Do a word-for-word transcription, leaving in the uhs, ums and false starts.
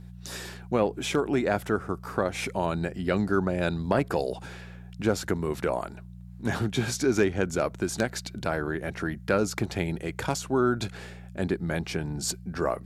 Well, shortly after her crush on younger man Michael, Jessica moved on. Now, just as a heads up, this next diary entry does contain a cuss word, and it mentions drugs.